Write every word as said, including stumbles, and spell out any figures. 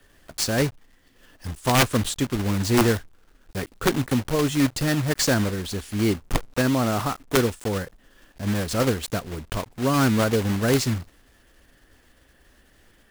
say, and far from stupid ones either, that couldn't compose you ten hexameters if ye'd put them on a hot griddle for it, and there's others that would talk rhyme rather than raisin.